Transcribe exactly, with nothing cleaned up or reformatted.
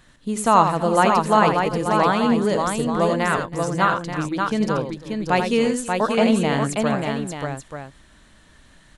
He saw how the light of life that his lying lips had blown out was not to be rekindled by his or any man's breath.